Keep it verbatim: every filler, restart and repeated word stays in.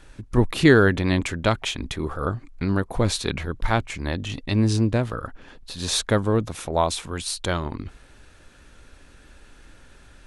procured an introduction to her, and requested her patronage in his endeavor to discover the philosopher's stone.